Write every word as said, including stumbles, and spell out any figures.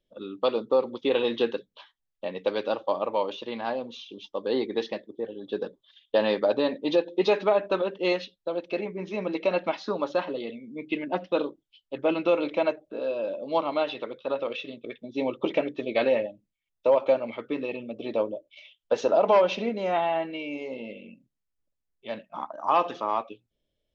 البالون دور مثيرة للجدل، يعني تبعت أربعة وعشرين هاي مش مش طبيعية قديش كانت مثيرة للجدل. يعني بعدين اجت اجت بعد تبعت ايش؟ تبعت كريم بنزيما اللي كانت محسومة سهلة، يعني يمكن من اكثر البالون دور اللي كانت امورها ماشية، تبعت ثلاثة وعشرين تبعت بنزيما والكل كان متفق عليها، يعني سواء كانوا محبين لريال مدريد او لا. بس ال أربعة وعشرين يعني يعني عاطفة عاطفة